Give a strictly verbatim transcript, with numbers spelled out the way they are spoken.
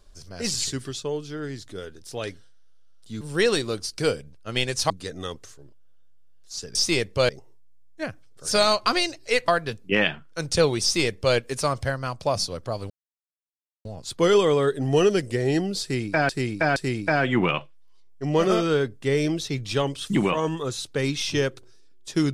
He's a super soldier. He's good. It's like you really looks good. I mean, it's hard getting up from sitting. See it, but yeah. So I mean, it's hard to yeah until we see it, but it's on Paramount Plus, so I probably won't. Spoiler alert: in one of the games, he uh, he, uh, he uh, you will. In one uh-huh. of the games, he jumps you from will. a spaceship to